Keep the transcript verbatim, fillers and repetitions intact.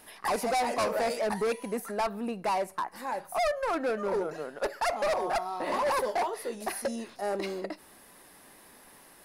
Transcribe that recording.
I should go and confess and break this lovely guy's heart. heart. Oh, no, no, no, no, no, no. no. Uh, also, also, you see, um,